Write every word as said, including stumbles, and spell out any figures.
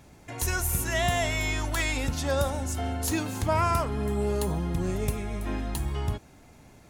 To say we're just too far away.